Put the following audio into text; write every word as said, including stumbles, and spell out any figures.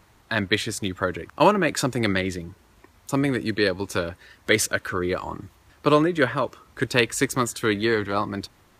ambitious new project. I want to make something amazing, something that you'd be able to base a career on. But I'll need your help. Could take six months to a year of development.